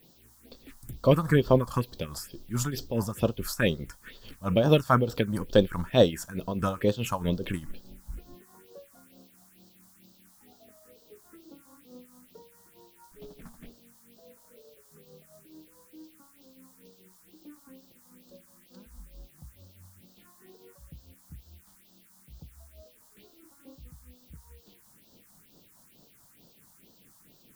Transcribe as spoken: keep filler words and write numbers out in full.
Cotton can be found at hospitals, usually spots that start with Saint, while biohazard fibers can be obtained from Hayes and on the location shown on the clip.